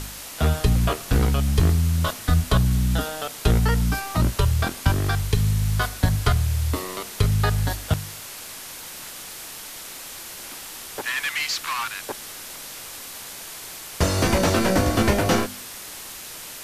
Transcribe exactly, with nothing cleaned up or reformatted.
Spotted.